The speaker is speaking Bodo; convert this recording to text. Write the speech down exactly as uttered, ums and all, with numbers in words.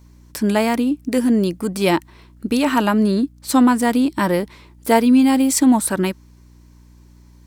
थुनलाइयारि दोहोननि गुदिया बे हालामनि समाजारि आरो जारिमिनारि सोमावसारनायफोरनि